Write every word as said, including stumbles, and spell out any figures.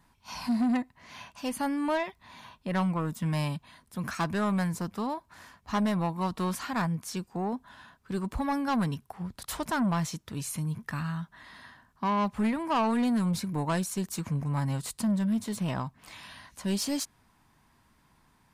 해산물? 이런 거 요즘에 좀 가벼우면서도 밤에 먹어도 살 안 찌고 그리고 포만감은 있고 또 초장 맛이 또 있으니까 어, 볼륨과 어울리는 음식 뭐가 있을지 궁금하네요. 추천 좀 해주세요. 저희 실